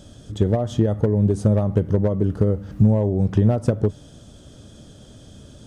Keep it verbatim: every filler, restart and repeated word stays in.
ceva și acolo unde sunt rampe probabil că nu au înclinația